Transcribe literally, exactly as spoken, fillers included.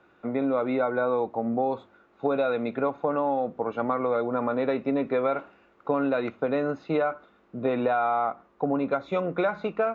también lo había hablado con vos fuera de micrófono, por llamarlo de alguna manera, y tiene que ver con la diferencia de la comunicación clásica